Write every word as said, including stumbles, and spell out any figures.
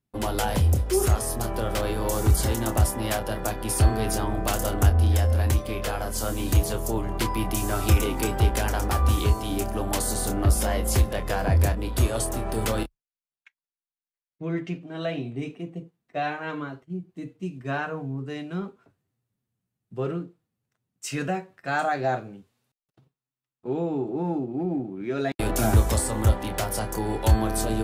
मलाई सास मात्र रह्यो अरु छैन बास्ने आधार बाँकी सँगै जाउँ बादल माथि यात्रा निकै टाढा छ नि हिजो फुल टिपिदिन हिँडेकै त्यो काँडा माथि यति एक्लो महसुस हुन सायद सिधा कारागार नि के अस्तित्व रह्यो फुल टिप्नलाई हिँडेकै त्यो काँडा माथि त्यति गाह्रो हुँदैन बरु छिर्दा कारागार नि ओ ओ ओ यो लाइन तिम्रो कसम र ती बाचाको अमर छ यो